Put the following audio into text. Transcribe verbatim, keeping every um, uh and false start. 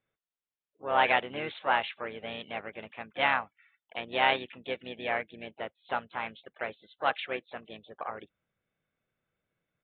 Well, I got a news flash for you. They ain't never going to come down. And yeah, you can give me the argument that sometimes the prices fluctuate. Some games have already